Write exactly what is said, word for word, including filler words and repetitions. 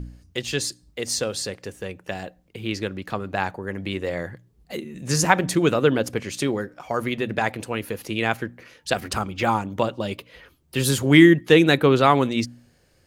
It's just, it's so sick to think that he's going to be coming back. We're going to be there. This has happened too with other Mets pitchers too, where Harvey did it back in twenty fifteen after, it was after Tommy John. But like, there's this weird thing that goes on when these